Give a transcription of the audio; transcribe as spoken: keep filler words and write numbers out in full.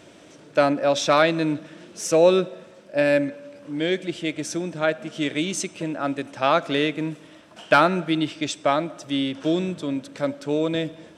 dann erscheinen soll, ähm, mögliche gesundheitliche Risiken an den Tag legen, dann bin ich gespannt, wie Bund und Kantone